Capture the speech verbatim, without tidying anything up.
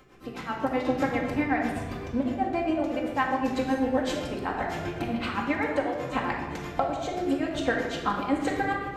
If you have permission from your parents, make a video with example you doing worship together and have your adult tag Ocean View Church on Instagram,